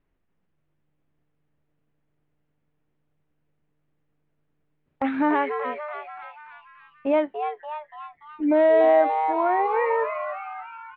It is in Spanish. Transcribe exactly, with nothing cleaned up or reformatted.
Ajá, sí. Y al- ¿Me puedes